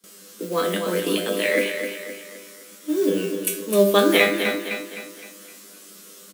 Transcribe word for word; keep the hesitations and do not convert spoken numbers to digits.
one or the other. Hmm, a little fun there.